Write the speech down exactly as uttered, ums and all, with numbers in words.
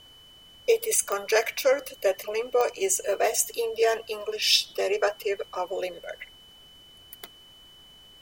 It is conjectured that Limbo is a West Indian English derivative of Limber.